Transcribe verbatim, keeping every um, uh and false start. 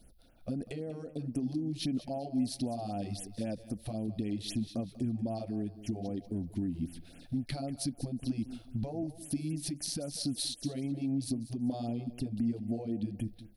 An error and delusion always lies at the foundation of immoderate joy or grief, and consequently, both these excessive strainings of the mind can be avoided